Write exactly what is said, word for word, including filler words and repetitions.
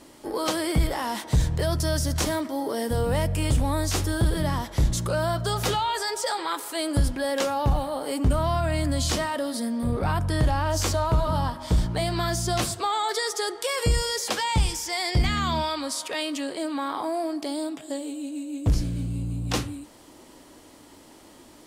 Would I built us a temple where the wreckage once stood? I scrubbed the floors until my fingers bled raw, ignoring the shadows and the rot that I saw. I made myself small just to give you the space, and now I'm a stranger in my own damn place.